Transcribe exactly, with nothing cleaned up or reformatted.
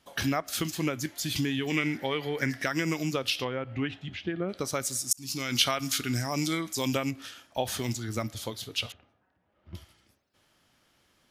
knapp fünfhundertsiebzig Millionen Euro entgangene Umsatzsteuer durch Diebstähle. Das heißt, es ist nicht nur ein Schaden für den Handel, sondern auch für unsere gesamte Volkswirtschaft.